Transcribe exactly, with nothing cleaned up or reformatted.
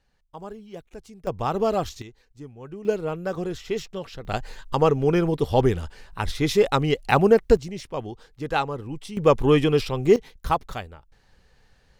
আমার এই একটা চিন্তা বারবার আসছে যে মডিউলার রান্নাঘরের শেষ নকশাটা আমার মনের মতো হবে না আর শেষে আমি এমন একটা জিনিস পাবো যেটা আমার রুচি বা প্রয়োজনের সঙ্গে খাপ খায় না।